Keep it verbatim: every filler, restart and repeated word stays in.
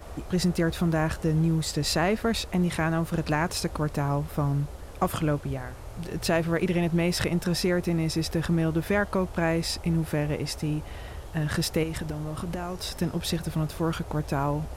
Die presenteert vandaag de nieuwste cijfers en die gaan over het laatste kwartaal van afgelopen jaar. Het cijfer waar iedereen het meest geïnteresseerd in is, is de gemiddelde verkoopprijs. In hoeverre is die uh, gestegen dan wel gedaald ten opzichte van het vorige kwartaal.